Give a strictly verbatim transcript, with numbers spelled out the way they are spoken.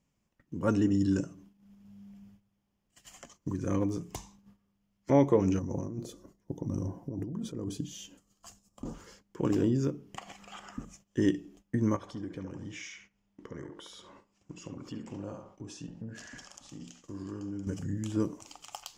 Bradley Beal. Wizards. Encore une Ja Morant. Je crois qu'on a en double, celle-là aussi. Pour les Grises. Et une marquée de Cam Reddish pour les Hawks. Il me semble-t-il qu'on l'a aussi eu, si je ne m'abuse.